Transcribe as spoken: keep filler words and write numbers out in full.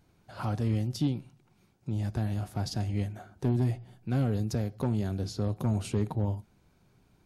好的缘境，你要当然要发善愿了，对不对？哪有人在供养的时候供水果